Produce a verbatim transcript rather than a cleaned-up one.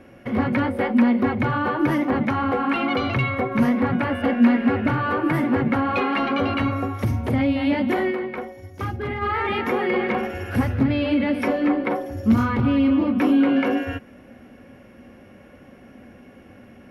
मरहबा सद मरहबा मरहबा मरहबा सद मरहबा मरहबा सैयदुल अबरार कुल खत्मे रसूल माहे मुबीन।